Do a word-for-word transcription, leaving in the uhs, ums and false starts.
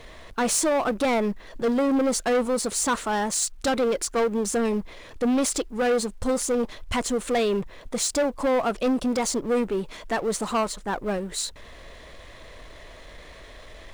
I saw again the luminous ovals of sapphire studding its golden zone, the mystic rows of pulsing petal flame, the still core of incandescent ruby that was the heart of that rose.